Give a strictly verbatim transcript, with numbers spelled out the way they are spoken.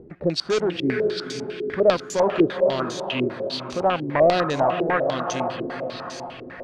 consider Jesus. Put our focus on Jesus. Put our mind and our heart on Jesus.